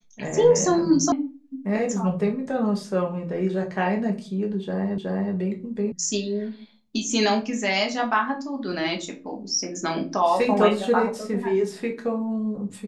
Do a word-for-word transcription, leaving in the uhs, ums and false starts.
Sim, são, são É, eles não têm muita noção, e daí já cai naquilo, já é, já é bem, bem. sim. E se não quiser, já barra tudo, né? Tipo, se eles não Sim, topam, aí todos os já barra direitos todo o civis resto. ficam,